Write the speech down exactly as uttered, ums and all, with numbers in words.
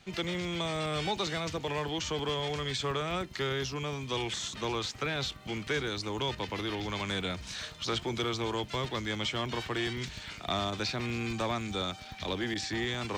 Tenim uh, moltes ganes de parlar-vos sobre una emissora que és una dels, de les tres punteres d'Europa, per dir-ho d'alguna manera. Les tres punteres d'Europa, quan diem això, ens referim a, deixant de banda a la B B C, ens